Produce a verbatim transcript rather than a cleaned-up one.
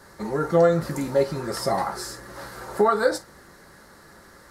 we're going to be making the sauce. For this,